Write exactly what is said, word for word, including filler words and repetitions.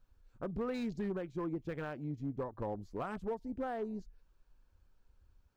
And please do make sure you're checking out youtube dot com slash What's He Plays